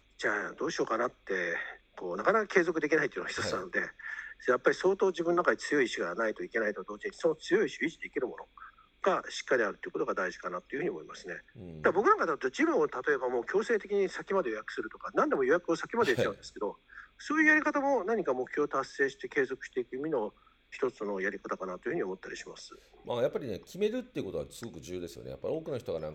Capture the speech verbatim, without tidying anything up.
じゃあどうしようかなってこうなかなか継続できないっていうのが一つなので、はい、やっぱり相当自分の中に強い意志がないといけないと同時にその強い意志を維持できるものがしっかりあるということが大事かなというふうに思いますね。うん、だから僕なんかだとジムを例えばもう強制的に先まで予約するとか何でも予約を先までやっちゃうんですけど、はい、そういうやり方も何か目標を達成して継続していく意味の一つのやり方かなというふうに思ったりします。まあ、やっぱりね決めるっていうことはすごく重要ですよね。やっぱり多くの人がなん